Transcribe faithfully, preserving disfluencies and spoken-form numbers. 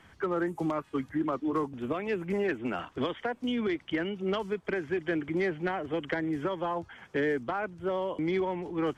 Na rynku ma swój klimat, urok. Dzwonię z Gniezna. W ostatni weekend nowy prezydent Gniezna zorganizował e, bardzo miłą uroczystość.